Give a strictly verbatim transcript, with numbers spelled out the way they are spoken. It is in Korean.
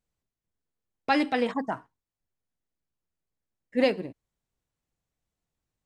빨리빨리 하자. 그래, 그래.